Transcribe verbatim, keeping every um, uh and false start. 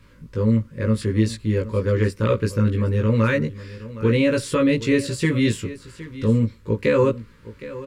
Então, era um serviço que a Cobel já estava prestando de maneira online, porém era somente esse serviço. Então, qualquer outro